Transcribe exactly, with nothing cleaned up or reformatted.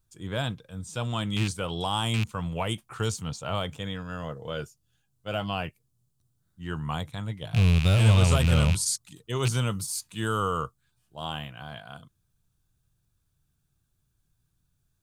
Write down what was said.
event, and someone used a line from White Christmas. Oh, I can't even remember what it was, but I'm like, you're my kind of guy. Oh, that and it was like know. an obscure, it was an obscure line. I, I